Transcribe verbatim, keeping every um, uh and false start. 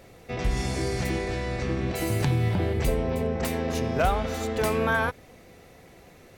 She lost her mind.